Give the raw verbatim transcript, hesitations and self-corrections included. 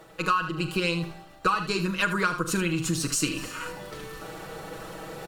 God to be king. God gave him every opportunity to succeed.